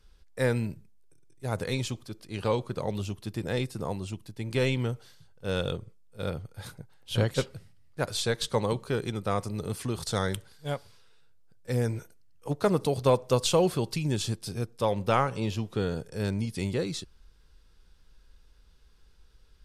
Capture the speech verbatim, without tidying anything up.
En ja, de een zoekt het in roken, de ander zoekt het in eten, de ander zoekt het in gamen. Uh, uh, seks. Uh, ja, seks kan ook uh, inderdaad een, een vlucht zijn. Ja. En hoe kan het toch dat, dat zoveel tieners het, het dan daarin zoeken en niet in Jezus?